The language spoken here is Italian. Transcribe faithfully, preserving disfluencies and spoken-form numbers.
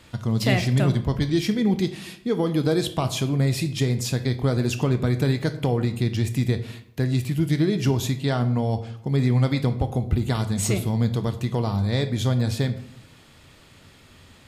Mancano certo. dieci minuti, un po' più di dieci minuti. Io voglio dare spazio ad una esigenza che è quella delle scuole paritarie cattoliche gestite dagli istituti religiosi, che hanno, come dire, una vita un po' complicata in sì. questo momento particolare. Eh? Bisogna sempre